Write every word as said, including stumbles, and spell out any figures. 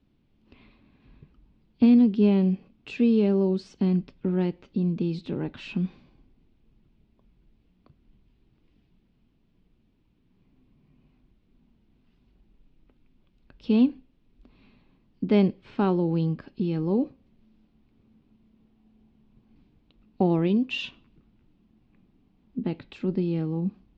And again three yellows and red in this direction. Okay, then following yellow, orange, back through the yellow,